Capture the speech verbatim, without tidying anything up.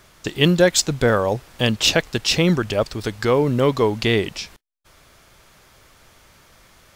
To index the barrel and check the chamber depth with a go, no-go gauge.